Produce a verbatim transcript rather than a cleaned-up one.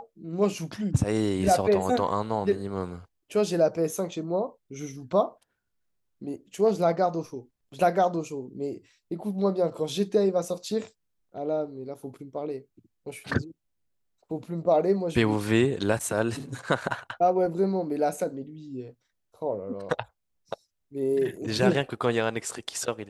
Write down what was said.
Moi, je joue plus. Ça y est, J'ai il la sort dans, ps cinq. dans un an j'ai- minimum. Tu vois, j'ai la ps cinq chez moi, je joue pas, mais tu vois, je la garde au chaud. Je la garde au chaud. Mais écoute-moi bien, quand G T A il va sortir, ah là, mais là, faut plus me parler. Moi, je suis désolé. Faut plus me parler. Moi, je vais. P O V, la salle. Ah ouais, vraiment, mais la salle, mais lui. euh, Oh là là. Mais Déjà, rien que quand il y a un extrait qui sort, il